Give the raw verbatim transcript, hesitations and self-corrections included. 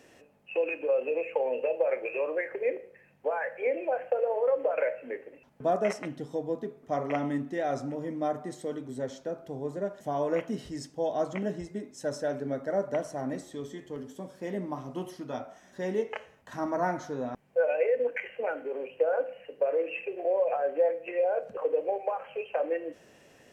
سال دو هزار و شانزده برگزار میکنیم و این مسئله ها را بررسی میکنیم. بعد از انتخابات پارلمانتی از ماه مارت سال گذشته تا حاضر فعالیت حزب‌ها از جمله حزب سوسیال دموکرات در صحنه سیاسی تاجیکستان خیلی محدود شده، خیلی کمرنگ شده. این قسماً درست است، برای اینکه ما از یک جهت خود ما مخصوص همین